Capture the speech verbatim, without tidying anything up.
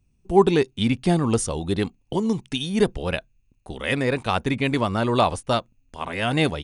എയർപോട്ടില് ഇരിക്കാനുള്ള സൗകര്യം ഒന്നും തീരെ പോരാ, കുറെ നേരം കാത്തിരിക്കേണ്ടി വന്നാലുള്ള അവസ്ഥ പറയാനേ വയ്യ.